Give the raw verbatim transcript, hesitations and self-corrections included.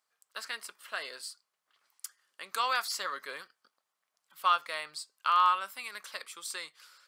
let's get into players. In goal we have Sirigu. Five games. Uh, I think in the clips you'll see